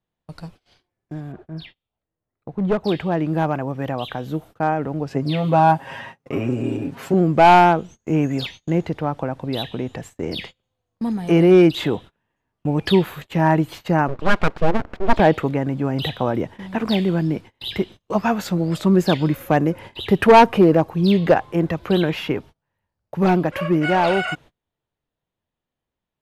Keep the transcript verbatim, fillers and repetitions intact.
waka mm -mm. okujjako wetwalinga abaana bwabeera wakazuka longose ennyumba e, fumba ebyo naye tetwakolako byakuleeta ssente era ekyo mu butuufu kyali kikyamu twali twogera joint akawalya katugende banne abasoma busomesa buli fane tetwakeera kuyiga entrepreneurship kubanga tubeeraawo